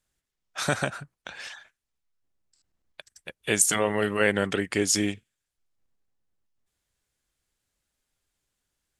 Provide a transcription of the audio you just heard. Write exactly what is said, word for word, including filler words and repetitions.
Estuvo muy bueno, Enrique, sí.